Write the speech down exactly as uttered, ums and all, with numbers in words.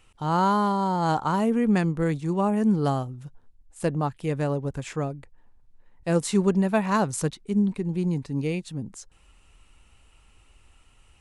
"Ah, I remember you are in love," said Machiavelli with a shrug. "Else you would never have such inconvenient engagements."